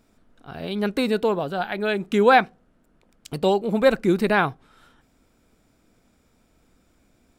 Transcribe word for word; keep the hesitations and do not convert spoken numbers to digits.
Đấy, nhắn tin cho tôi bảo giờ anh ơi anh cứu em. Tôi cũng không biết là cứu thế nào.